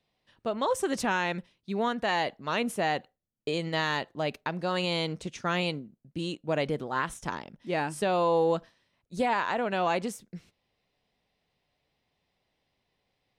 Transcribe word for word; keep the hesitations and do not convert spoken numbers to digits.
But most of the time, you want that mindset in that, like, I'm going in to try and beat what I did last time. Yeah. So, yeah, I don't know. I just...